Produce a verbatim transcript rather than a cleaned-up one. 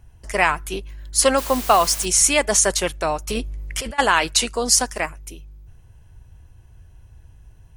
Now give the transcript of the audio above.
consacrati sono composti sia da sacerdoti che da laici consacrati.